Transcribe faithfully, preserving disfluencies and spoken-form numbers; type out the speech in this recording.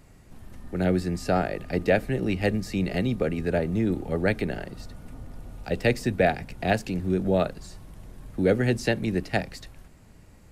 When I was inside, I definitely hadn't seen anybody that I knew or recognized. I texted back, asking who it was. Whoever had sent me the text